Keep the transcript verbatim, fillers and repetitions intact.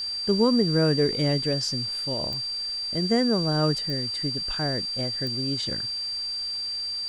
The woman wrote her address in full, and then allowed her to depart at her leisure.